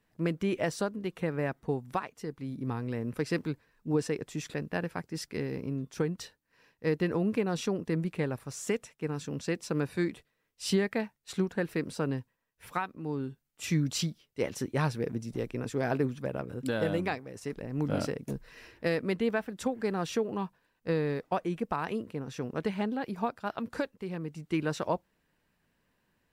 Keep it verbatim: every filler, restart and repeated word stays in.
Men det er sådan, det kan være på vej til at blive i mange lande. For eksempel U S A og Tyskland, der er det faktisk øh, en trend. Øh, den unge generation, dem vi kalder for Z, generation Z, som er født cirka slut halvfemserne frem mod tyve ti. Det er altid, jeg har svært ved de der generationer. Jeg har aldrig husket, hvad der har været. Ja. Jeg ved ikke engang, hvad jeg selv er. Muligvis ja. ikke noget. Øh, men det er i hvert fald to generationer, øh, og ikke bare én generation. Og det handler i høj grad om køn, det her med, de deler sig op